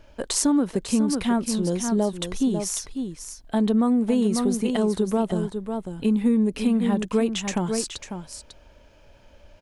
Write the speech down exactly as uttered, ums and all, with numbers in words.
But some of the king's counsellors loved peace, and among these was the elder brother, in whom the king had great trust.